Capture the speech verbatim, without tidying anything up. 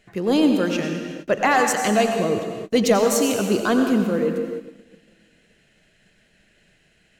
Appuleian version, but as, and I quote, the jealousy of the unconverted